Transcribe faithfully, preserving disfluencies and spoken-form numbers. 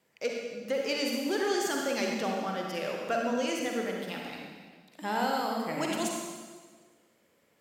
It, it is literally something I don't want to do, but Malia's never been camping. Oh, okay. Which will